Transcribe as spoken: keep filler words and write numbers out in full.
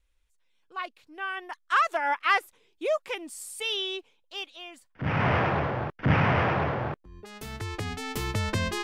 like none other. As you can see, it is